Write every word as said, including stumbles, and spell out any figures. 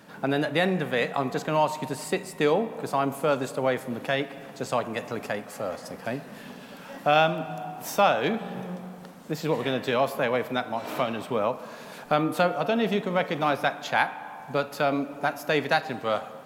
And then at the end of it, I'm just going to ask you to sit still, because I'm furthest away from the cake, just so I can get to the cake first, okay? Um, so, this is what we're going to do. I'll stay away from that microphone as well. Um, so, I don't know if you can recognise that chap, but um, that's David Attenborough,